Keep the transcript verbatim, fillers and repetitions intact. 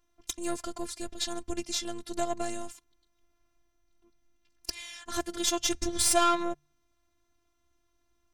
יואב קרקובסקי, הפרשן הפוליטי שלנו, תודה רבה יואב. אחת הדרישות שפורסם